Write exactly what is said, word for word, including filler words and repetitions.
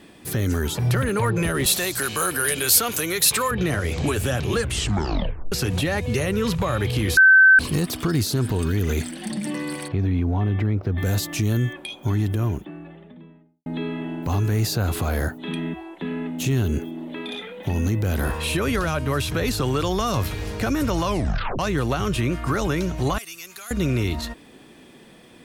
Famers, turn an ordinary steak or burger into something extraordinary with that lip smell. It's a Jack Daniel's barbecue. It's pretty simple, really. Either you want to drink the best gin or you don't. Bombay Sapphire. Gin. Only better. Show your outdoor space a little love. Come into Lowe. All your lounging, grilling, lighting, and gardening needs.